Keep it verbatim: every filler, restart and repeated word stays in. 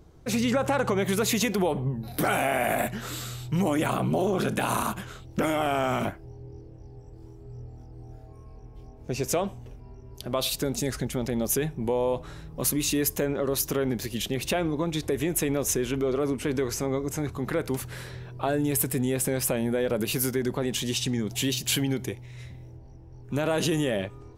Świecić latarką, jak już zaświecidło. Be, moja morda. Be. Wiecie co? Chyba się ten odcinek skończył na tej nocy, bo osobiście jestem rozstrojony psychicznie. Chciałem ukończyć tutaj więcej nocy, żeby od razu przejść do samych konkretów, ale niestety nie jestem w stanie, nie daję rady. Siedzę tutaj dokładnie trzydzieści minut, trzydzieści trzy minuty. Na razie nie.